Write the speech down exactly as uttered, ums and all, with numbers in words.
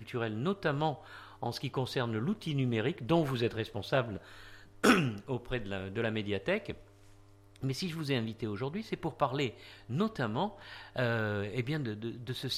culturelle, notamment en ce qui concerne l'outil numérique dont vous êtes responsable auprès de la, de la médiathèque. Mais si je vous ai invité aujourd'hui, c'est pour parler notamment euh, eh bien de, de, de ce